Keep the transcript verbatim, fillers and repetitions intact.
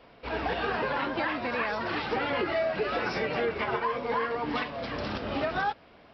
I'm doing video.